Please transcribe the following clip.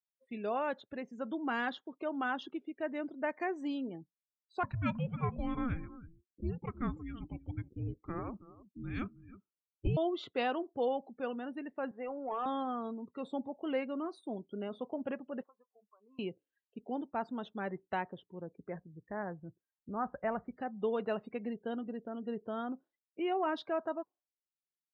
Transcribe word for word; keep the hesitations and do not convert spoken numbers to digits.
filhote precisa do macho, porque é o macho que fica dentro da casinha. Só que minha dúvida agora é, compra a casinha já para poder colocar, né? Ou espera um pouco, pelo menos ele fazer um ano, porque eu sou um pouco leiga no assunto, né? Eu só comprei para poder fazer companhia, que quando passa umas maritacas por aqui perto de casa, nossa, ela fica doida, ela fica gritando, gritando, gritando, e eu acho que ela estava